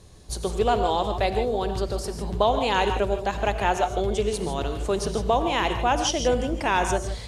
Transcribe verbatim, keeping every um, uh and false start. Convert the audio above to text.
O setor Vila Nova pega um ônibus até o setor balneário para voltar para casa onde eles moram. Foi no setor balneário, quase chegando em casa,